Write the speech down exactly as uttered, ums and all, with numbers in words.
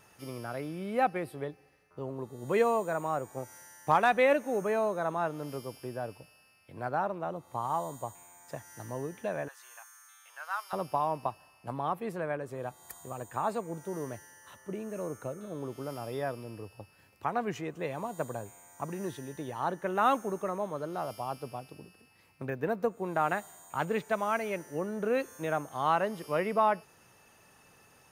நீங்கள் நிறையா பேசுவேன், அது உங்களுக்கு உபயோகரமாக இருக்கும். பல பேருக்கு உபயோகரமாக இருந்துட்டு இருக்கக்கூடியதாக இருக்கும். என்னதான் இருந்தாலும் பாவம்ப்பா, சே நம்ம வீட்டில் வேலை செய்கிறா, என்னதான் இருந்தாலும் பாவம்ப்பா நம்ம ஆஃபீஸில் வேலை செய்கிறா, இவளை காசை கொடுத்து விடுவோமே அப்படிங்கிற ஒரு கருணை உங்களுக்குள்ளே நிறையா இருந்துட்டு இருக்கும். பண விஷயத்தில் ஏமாற்றப்படாது அப்படின்னு சொல்லிட்டு யாருக்கெல்லாம் கொடுக்கணுமோ முதல்ல அதை பார்த்து பார்த்து கொடுப்பேன். இன்றைய தினத்துக்குண்டான அதிர்ஷ்டமான எண் ஒன்று, நிறம் ஆரஞ்சு. வழிபாட்